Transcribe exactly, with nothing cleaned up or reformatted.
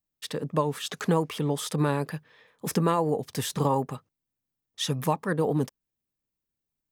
het bovenste knoopje los te maken of de mouwen op te stropen. Ze wapperde om het